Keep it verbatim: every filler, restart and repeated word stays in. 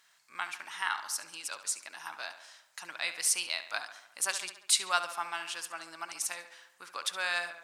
management house, and he's obviously going to have a kind of oversee it, but it's actually two other fund managers running the money. So we've got to a